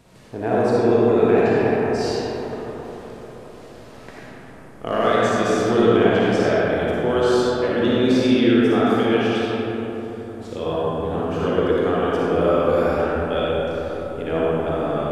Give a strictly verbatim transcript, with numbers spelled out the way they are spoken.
And now let's go over the magic happens. Alright, so this is where the magic is happening. Of course, everything you see here is not finished. So, you know, I'm sure with the comments above, but, you know, uh,